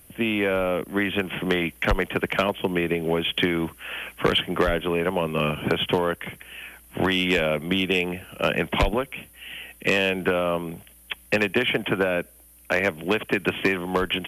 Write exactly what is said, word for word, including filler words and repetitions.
the uh, reason for me coming to the council meeting was to first congratulate him on the historic re-meeting uh, uh, in public. And um, in addition to that, I have lifted the state of emergency